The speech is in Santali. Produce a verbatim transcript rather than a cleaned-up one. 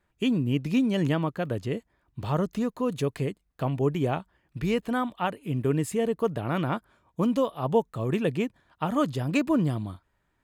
ᱤᱧ ᱱᱤᱛᱜᱤᱧ ᱧᱮᱞᱧᱟᱢ ᱟᱠᱟᱫᱟ ᱡᱮ ᱵᱷᱟᱨᱚᱛᱤᱭᱟᱹ ᱠᱚ ᱡᱚᱠᱷᱮᱡ ᱠᱚᱢᱵᱳᱰᱤᱭᱟ, ᱵᱷᱤᱭᱮᱛᱱᱟᱢ ᱟᱨ ᱤᱱᱰᱳᱱᱮᱥᱤᱭᱟ ᱨᱮᱠᱚ ᱫᱟᱬᱟᱱᱟ ᱩᱱᱫᱚ ᱟᱵᱚ ᱠᱟᱹᱣᱰᱤ ᱞᱟᱹᱜᱤᱫ ᱟᱨᱦᱚᱸ ᱡᱟᱸᱜᱮ ᱵᱚᱱ ᱧᱟᱢᱟ ᱾